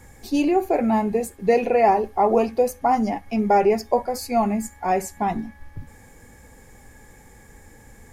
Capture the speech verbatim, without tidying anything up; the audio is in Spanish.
Gilio Fernández del Real ha vuelto a España en varias ocasiones a España.